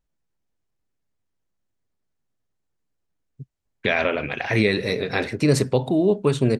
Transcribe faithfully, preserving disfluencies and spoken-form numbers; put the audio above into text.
Claro, la malaria. el- En Argentina hace poco hubo pues una